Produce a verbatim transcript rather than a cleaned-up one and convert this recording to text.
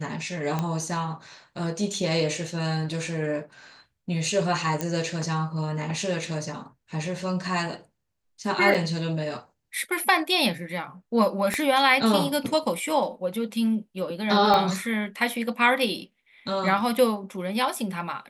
男士，然后像呃地铁也是分就是女士和孩子的车厢和男士的车厢还是分开的，像阿联酋就没有。是不是饭店也是这样？我我是原来听一个嗯脱口秀，我就听有一个人好像嗯是他去一个 party，然嗯后就主人邀请他嘛，